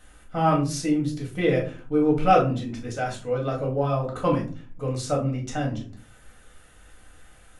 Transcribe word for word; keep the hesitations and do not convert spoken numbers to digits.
Hans seems to fear we will plunge into this asteroid like a wild comet gone suddenly tangent.